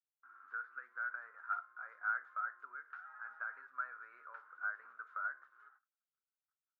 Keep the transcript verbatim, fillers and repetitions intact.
Just like that, I, I add fat to it, and that is my way of adding the fat.